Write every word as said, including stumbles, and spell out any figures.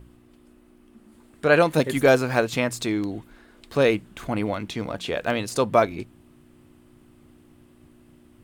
But I don't think it's, you guys have had a chance to play twenty-one too much yet. I mean, it's still buggy.